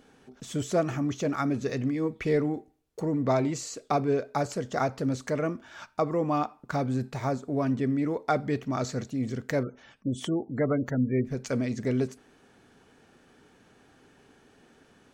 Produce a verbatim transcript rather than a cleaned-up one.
ስልሳ ወሓሙሽተ ዓመት ዘዕድሚኡ ፔሩ ክሩምባሊስ ኣብ ዓሰርተ ትሽዓተ መስከረም ኣብ ሮማ ካብ ዝተሓዝ እዋን ጀሚሩ ኣብ ቤት ማእሰርቲ እዩ ዝርከብ ንሱ ገበን ከም ዘይፈጸመ እዩ ዝገልጽ